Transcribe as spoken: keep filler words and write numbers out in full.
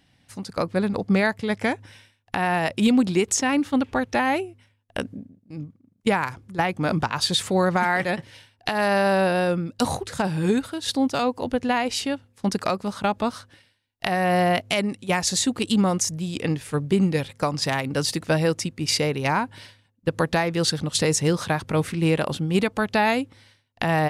Vond ik ook wel een opmerkelijke. Uh, je moet lid zijn van de partij. Uh, ja, lijkt me een basisvoorwaarde. uh, een goed geheugen stond ook op het lijstje. Vond ik ook wel grappig. Uh, en ja, ze zoeken iemand die een verbinder kan zijn. Dat is natuurlijk wel heel typisch C D A. De partij wil zich nog steeds heel graag profileren als middenpartij. Uh,